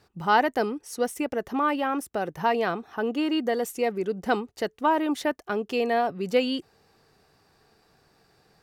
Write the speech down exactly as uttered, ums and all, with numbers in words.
भारतं स्वस्य प्रथमायां स्पर्धायां हङ्गेरीदलस्य विरुद्धं चत्वारिंशत् अङ्केन विजयी।